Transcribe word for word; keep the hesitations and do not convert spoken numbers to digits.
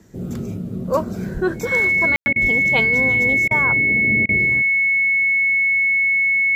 โอ้ทำไมมันแข็งๆยังไงไม่ทราบ